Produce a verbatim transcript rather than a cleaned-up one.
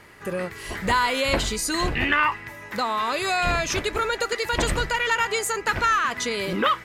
Dai, esci su. No. Dai, esci, ti prometto che ti faccio ascoltare la radio in santa pace. No.